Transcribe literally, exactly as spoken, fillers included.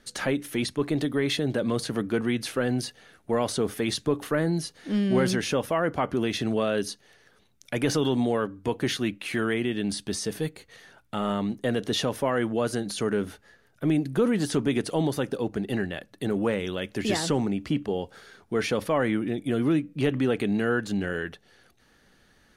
tight Facebook integration that most of her Goodreads friends were also Facebook friends, mm. whereas her Shelfari population was, I guess, a little more bookishly curated and specific, um, and that the Shelfari wasn't sort of, I mean, Goodreads is so big, it's almost like the open internet in a way. Like there's just yeah. so many people, where Shelfari, you, you know, really, you had to be like a nerd's nerd.